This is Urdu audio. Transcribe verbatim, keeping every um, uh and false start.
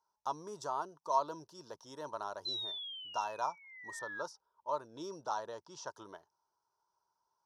امی جان کالم کی لکیریں بنا رہی ہیں، دائرہ، مثلث اور نیم دائرہ کی شکل میں۔